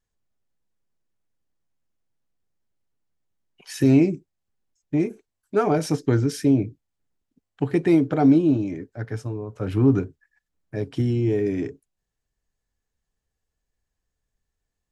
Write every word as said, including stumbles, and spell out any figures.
Sim, sim. Não, essas coisas sim. Porque tem, para mim, a questão da autoajuda é que